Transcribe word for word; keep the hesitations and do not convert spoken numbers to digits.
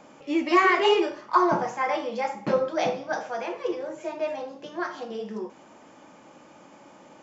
ya then you all of a sudden you just don't do any work for them lah you don't send them anything what can they do